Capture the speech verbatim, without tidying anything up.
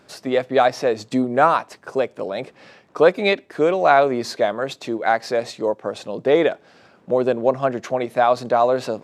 So the F B I says do not click the link. Clicking it could allow these scammers to access your personal data. More than one hundred twenty thousand dollars of